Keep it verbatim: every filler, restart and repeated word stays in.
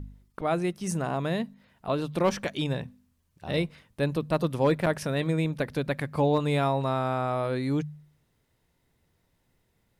kvázi je ti známe, ale je to troška iné. Hej? Tento, táto dvojka, ak sa nemýlim, tak to je taká koloniálna juž...